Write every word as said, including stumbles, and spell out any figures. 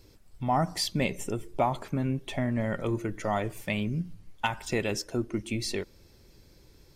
Mark Smith of Bachman-Turner Overdrive fame acted as co-producer.